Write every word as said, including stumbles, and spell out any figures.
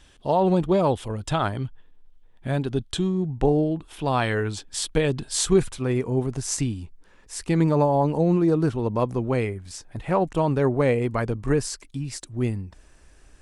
All went well for a time, and the two bold flyers sped swiftly over the sea, skimming along only a little above the waves, and helped on their way by the brisk east wind.